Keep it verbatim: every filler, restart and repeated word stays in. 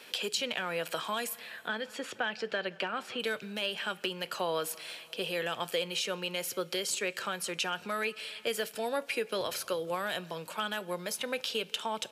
kitchen area of the house, and it's suspected that a gas heater may have been the cause. Cahirla of the Innishowen Municipal District, Councillor Jack Murray, is a former pupil of Scolwara in Buncrana, where Mister McCabe taught